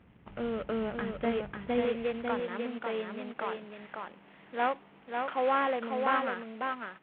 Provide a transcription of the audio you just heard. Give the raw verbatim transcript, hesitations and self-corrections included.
เออเอออ่ะใจใจเย็นๆก่อนนะมึงใจเย็นๆก่อนแล้วแล้วเขาว่าอะไรมึงบ้างอ่ะมึงบ้างอ่ะ